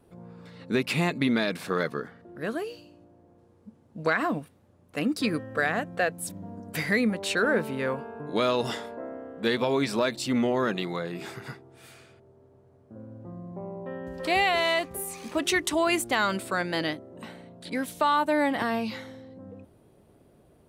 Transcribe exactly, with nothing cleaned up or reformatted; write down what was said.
They can't be mad forever. Really? Wow. Thank you, Brad. That's very mature of you. Well, they've always liked you more anyway. Kids, put your toys down for a minute. Your father and I...